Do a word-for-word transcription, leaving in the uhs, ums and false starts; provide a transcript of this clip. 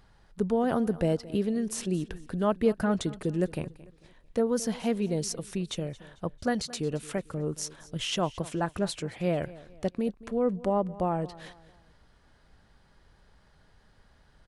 The boy on the bed, even in sleep, could not be accounted good-looking. There was a heaviness of feature, a plentitude of freckles, a shock of lackluster hair that made poor Bob Bard